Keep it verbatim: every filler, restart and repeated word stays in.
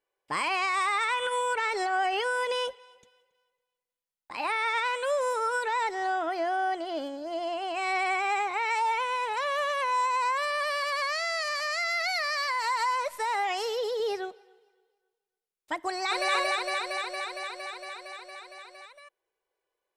فيا نور العيون فيا نور العيون سعيد فكلنا